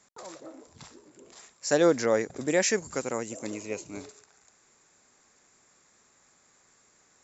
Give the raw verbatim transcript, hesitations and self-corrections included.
салют джой убери ошибку которая возникла неизвестную